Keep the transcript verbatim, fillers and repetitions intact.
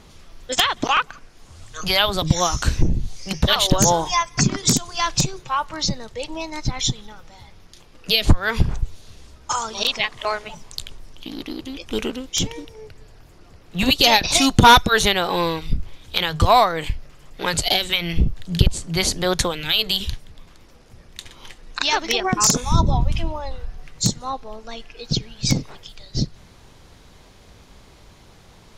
Was that a block? Yeah, that was a block. We punched no, the ball. So we have two. So we have two poppers and a big man. That's actually not bad. Yeah, for real. Oh, yeah, he backdoored me. Do, do, do, do, do, do. You we can have two poppers and a um and a guard once Evan gets this build to a ninety. Yeah, we can run popper. small ball. We can run small ball like it's Reese, like he does.